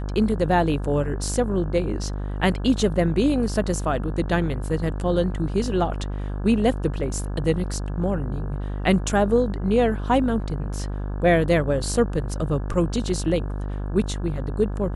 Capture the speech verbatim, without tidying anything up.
into the valley for several days, and each of them being satisfied with the diamonds that had fallen to his lot, we left the place the next morning, and travelled near high mountains, where there were serpents of a prodigious length, which we had the good fortune